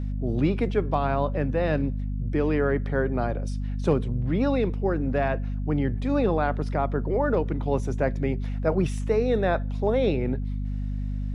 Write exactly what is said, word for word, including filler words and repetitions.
leakage of bile, and then biliary peritonitis. So it's really important that when you're doing a laparoscopic or an open cholecystectomy, that we stay in that plane